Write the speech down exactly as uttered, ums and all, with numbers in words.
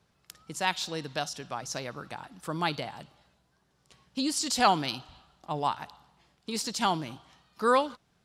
It's actually the best advice I ever got from my dad. He used to tell me a lot. He used to tell me, girl,